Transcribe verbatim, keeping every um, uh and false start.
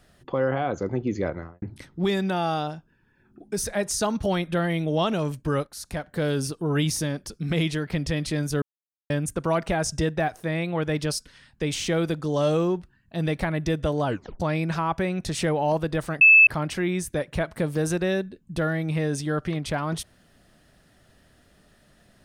player has. I think he's got nine. When uh, at some point during one of Brooks Koepka's recent major contentions or wins, the broadcast did that thing where they just they show the globe and they kind of did the like plane hopping to show all the different countries that Koepka visited during his European Challenge.